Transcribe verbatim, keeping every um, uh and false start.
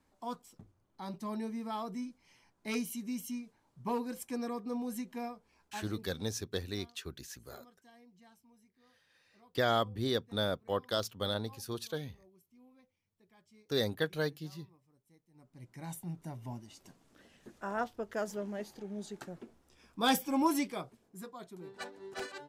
от Антонио Вивалди, ए C D C, българска народна музика। शुरू करने से पहले एक छोटी सी बात, क्या आप भी अपना पॉडकास्ट बनाने की सोच रहे हैं? तो एंकर ट्राई कीजिए। А аз пък казвам майстро музика. Майстро музика! Започваме.